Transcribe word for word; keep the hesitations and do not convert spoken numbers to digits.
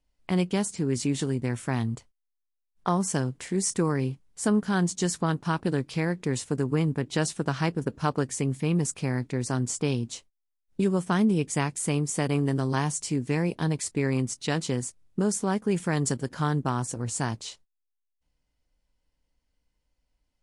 And a guest who is usually their friend. Also, true story, some cons just want popular characters for the win, but just for the hype of the public seeing famous characters on stage. You will find the exact same setting than the last two very unexperienced judges, most likely friends of the con boss or such.